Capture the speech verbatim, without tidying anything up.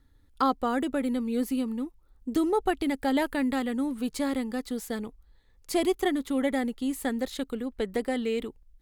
ఆ పాడుబడిన మ్యూజియంను, దుమ్ముపట్టిన కళాఖండాలను విచారంగా చూసాను. చరిత్రను చూడడానికి సందర్శకులు పెద్దగా లేరు.